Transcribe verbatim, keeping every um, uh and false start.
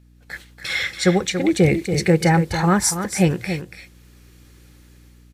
So what you're going to do is go down past the pink